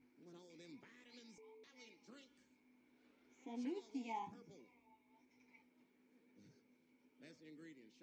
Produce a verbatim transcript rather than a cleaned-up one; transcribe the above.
With all them vitamins I went drink. Salutia. Purple. That's the ingredient.